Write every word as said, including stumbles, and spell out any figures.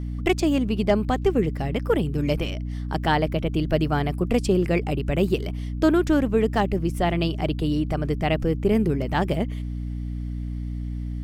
குற்றச்செயல் விகிதம் பத்து விழுக்காடு குறைந்துள்ளது. அக்காலகட்டத்தில் பதிவான குற்றச்செயல்கள் அடிப்படையில் தொன்னூற்றோரு விழுக்காட்டு விசாரணை அறிக்கையை தமது தரப்பு திறந்துள்ளதாக